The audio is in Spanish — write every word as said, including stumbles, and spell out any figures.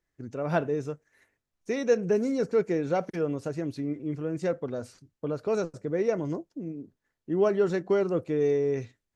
el trabajar de eso. Sí, de, de niños creo que rápido nos hacíamos in- influenciar por las, por las cosas que veíamos, ¿no? Mm, Igual yo recuerdo que